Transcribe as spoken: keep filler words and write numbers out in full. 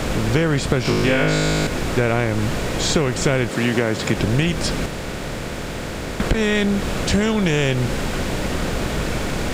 very special guest that I am so excited for you guys to get to meet. In, tune in,